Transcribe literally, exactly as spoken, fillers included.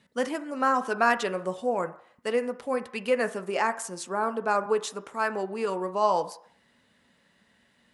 Let him the mouth imagine of the horn, that in the point beginneth of the axis round about which the primal wheel revolves.